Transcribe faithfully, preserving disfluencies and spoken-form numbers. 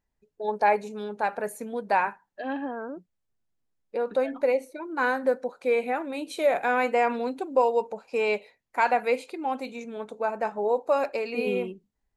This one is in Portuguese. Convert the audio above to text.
montar e desmontar para se mudar. Aham. Eu estou impressionada, porque realmente é uma ideia muito boa, porque cada vez que monta e desmonta o guarda-roupa, ele Sim.